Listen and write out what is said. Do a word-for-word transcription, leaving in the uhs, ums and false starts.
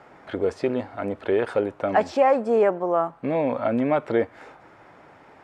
пригласили, они приехали там. А чья идея была? Ну, аниматоры